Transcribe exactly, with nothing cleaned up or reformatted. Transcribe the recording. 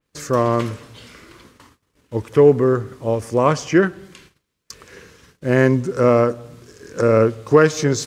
from October of last year. And uh, uh, questions